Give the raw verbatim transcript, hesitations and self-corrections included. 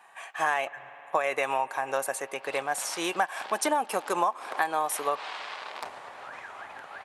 はい、声でも感動させてくれますし、まあ、もちろん曲もあのすごく